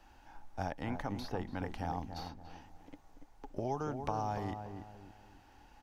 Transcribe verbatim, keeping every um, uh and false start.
uh, income statement accounts ordered by